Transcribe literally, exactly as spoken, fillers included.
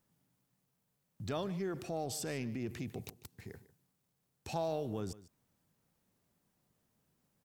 Don't hear Paul saying be a people here. Paul was